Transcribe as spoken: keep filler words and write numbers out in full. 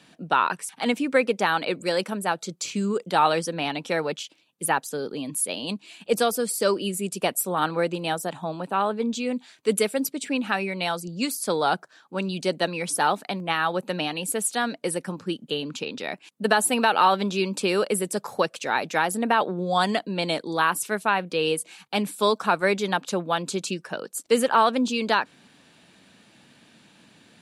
box. And if you break it down, it really comes out to two dollars a manicure, which is absolutely insane. It's also so easy to get salon-worthy nails at home with Olive and June. The difference between how your nails used to look when you did them yourself and now with the Mani system is a complete game changer. The best thing about Olive and June too is it's a quick dry. Dries in about one minute, lasts for five days, and full coverage in up to one to two coats. Visit olive and june dot com.